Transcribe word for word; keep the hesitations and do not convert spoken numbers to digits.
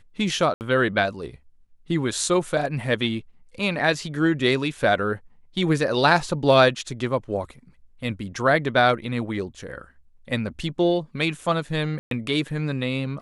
He shot very badly. He was so fat and heavy, and as he grew daily fatter, he was at last obliged to give up walking and be dragged about in a wheelchair. And the people made fun of him and gave him the name